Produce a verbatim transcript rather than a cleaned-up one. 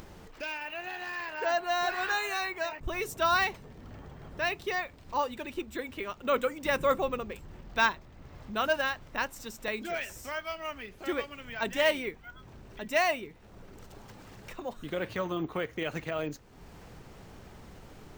Please die. Thank you. Oh, you gotta keep drinking. No, don't you dare throw a bomb on me. Bad. None of that. That's just dangerous. Do it. Throw a bomb on me. Throw Do a bomb it. on me. I, I dare you. you. I dare you. Come on. You gotta kill them quick. The other Galleons.